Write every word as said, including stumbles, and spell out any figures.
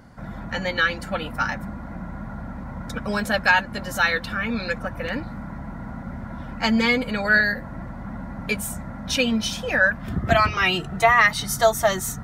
and then nine twenty-five. Once I've got the desired time, I'm going to click it in. And then in order, it's changed here, but on my dash it still says